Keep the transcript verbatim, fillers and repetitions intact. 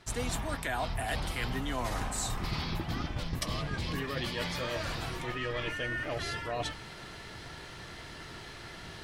Day's workout at Camden Yards. Are you ready yet to reveal anything else, Ross?